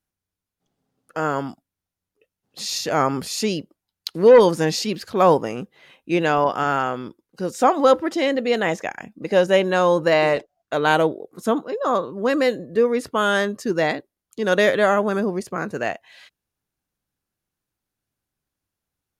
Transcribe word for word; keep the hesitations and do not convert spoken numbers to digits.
um, sh- um, sheep, wolves in sheep's clothing, you know, um, because some will pretend to be a nice guy because they know that a lot of some, you know, women do respond to that. You know, there there are women who respond to that.